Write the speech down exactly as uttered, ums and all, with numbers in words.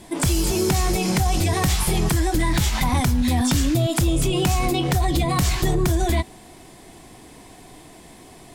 지진 않을 거야 슬픔아 안녕 진해지지 않을 거야 눈물